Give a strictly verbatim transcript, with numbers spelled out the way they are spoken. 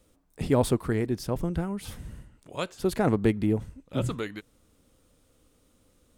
he also created cell phone towers. What? So it's kind of a big deal. That's a big deal.